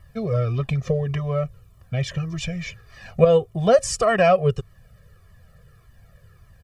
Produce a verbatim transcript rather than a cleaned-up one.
Uh, looking forward to a nice conversation. Well, let's start out with